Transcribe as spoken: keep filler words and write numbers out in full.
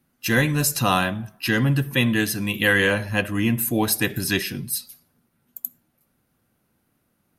During this time, German defenders in the area had reinforced their positions.